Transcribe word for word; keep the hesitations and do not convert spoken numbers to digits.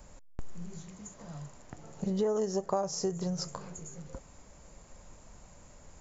сделай заказ идринк